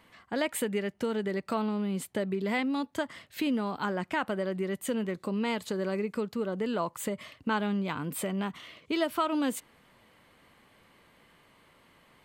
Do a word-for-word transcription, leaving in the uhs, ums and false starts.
All'ex direttore dell'Economist Bill Hemmoth, fino alla capa della direzione del commercio e dell'agricoltura dell'Ocse Marion Jansen. Il forum